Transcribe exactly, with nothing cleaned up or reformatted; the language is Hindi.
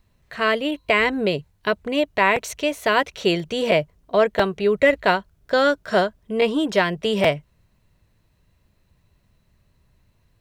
खाली टैम में, अपने पैट्स के साथ खेलती है, और कम्प्यूटर का, क ख नहीं जानती है।